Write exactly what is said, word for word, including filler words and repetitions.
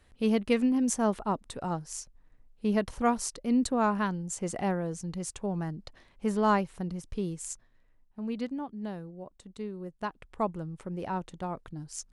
He had given himself up to us. He had thrust into our hands his errors and his torment, his life and his peace, and we did not know what to do with that problem from the outer darkness.